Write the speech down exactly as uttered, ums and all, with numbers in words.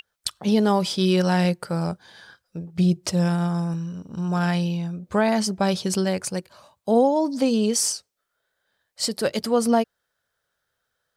you know, he like uh, beat um, my breast by his legs, like all this. So it was like